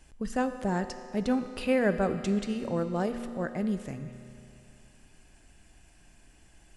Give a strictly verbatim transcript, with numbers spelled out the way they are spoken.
Without that, I don't care about duty or life or anything.